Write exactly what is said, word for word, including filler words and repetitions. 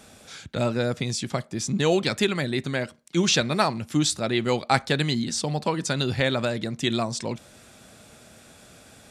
Där eh, finns ju faktiskt några till och med lite mer okända namn fostrade i vår akademi som har tagit sig nu hela vägen till landslag.